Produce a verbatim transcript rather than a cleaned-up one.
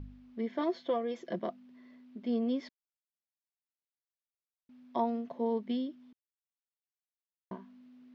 we found stories about Denise Ong Koh Bee,